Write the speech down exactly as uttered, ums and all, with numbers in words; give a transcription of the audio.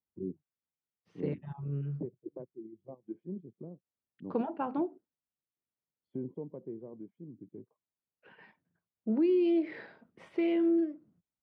Oui, C'est, oui. hem C'est c'est pas tes genres de films, c'est cela? Non. Comment, pardon? Ce ne sont pas tes genres de films, peut-être? Oui, c'est, mmh